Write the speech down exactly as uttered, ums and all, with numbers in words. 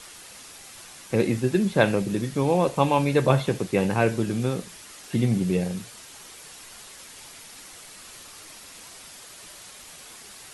E, izledin mi Çernobil'i bilmiyorum ama tamamıyla başyapıt yani her bölümü film gibi yani.